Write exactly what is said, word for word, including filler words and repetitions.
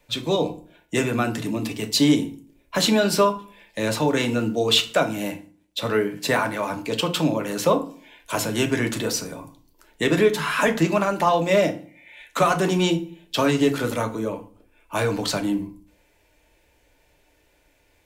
가지고 예배만 드리면 되겠지 하시면서 서울에 있는 모 식당에 저를 제 아내와 함께 초청을 해서 가서 예배를 드렸어요. 예배를 잘 드리고 난 다음에 그 아드님이 저에게 그러더라고요. 아유 목사님,